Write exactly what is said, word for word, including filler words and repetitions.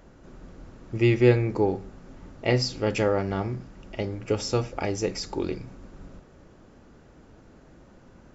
Vivien Goh S Rajaratnam and Joseph Isaac Schooling